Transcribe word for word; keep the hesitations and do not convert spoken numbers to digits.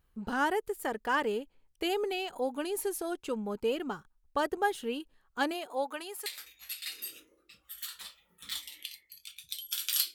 ભારત સરકારે તેમને ઓગણીસસો ચુંમોતેરમાં પદ્મશ્રી અને ઓગણીસ